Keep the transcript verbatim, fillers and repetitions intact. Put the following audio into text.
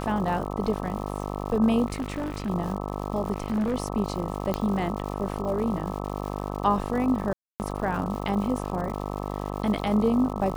found out the difference, but made to Trotina all the tender speeches that he meant for Florina, offering her his crown and his heart, and ending by